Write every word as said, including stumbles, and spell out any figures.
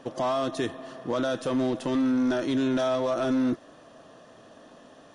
تقاته ولا تموتن إلا وأنتم